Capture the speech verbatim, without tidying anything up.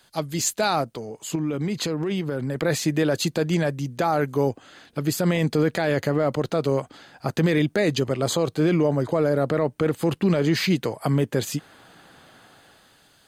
avvistato sul Mitchell River nei pressi della cittadina di Dargo. L'avvistamento del kayak aveva portato a temere il peggio per la sorte dell'uomo, il quale era però per fortuna riuscito a mettersi